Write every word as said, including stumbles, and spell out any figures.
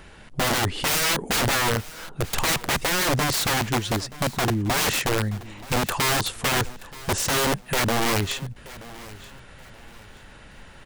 Whether here or there, a talk with either of these soldiers is equally reassuring and calls forth the same admiration.